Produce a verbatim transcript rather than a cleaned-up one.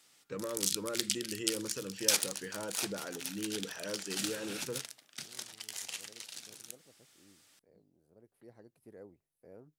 تمام. والزمالك دي اللي هي مثلا فيها كافيهات كده على النيل وحياة زي دي يعني مثلا. الزمالك الزمالك ما فيهاش ايه، فاهم؟ الزمالك فيها حاجات كتير قوي، فاهم؟